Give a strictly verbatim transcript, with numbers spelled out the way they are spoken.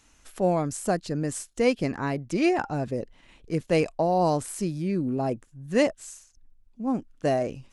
form such a mistaken idea of it if they all see you like this, won't they?